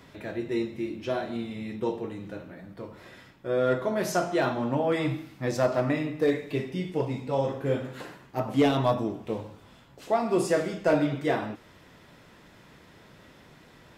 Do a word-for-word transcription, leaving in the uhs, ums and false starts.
i denti già dopo l'intervento. Eh, come sappiamo noi esattamente che tipo di torque abbiamo avuto? Quando si avvita l'impianto,